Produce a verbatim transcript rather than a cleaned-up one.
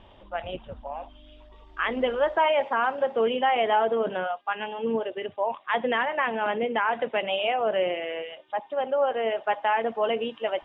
பண்ணிட்டு இருக்கோம். அந்த விவசாய சார்ந்த தொழிலாக ஏதாவது ஒன்று பண்ணணும்னு ஒரு விருப்பம். அதனால நாங்கள் வந்து இந்த ஆட்டு பண்ணையை ஒரு ஃபஸ்ட்டு வந்து ஒரு பத்து ஆடு போல் வீட்டில் வச்சு